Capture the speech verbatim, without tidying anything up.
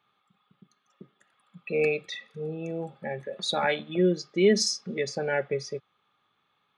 get new address. So I use this JSON R P C